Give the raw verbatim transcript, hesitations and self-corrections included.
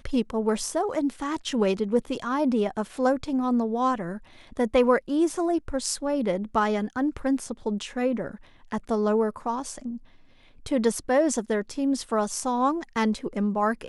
people were so infatuated with the idea of floating on the water that they were easily persuaded by an unprincipled trader at the lower crossing to dispose of their teams for a song and to embark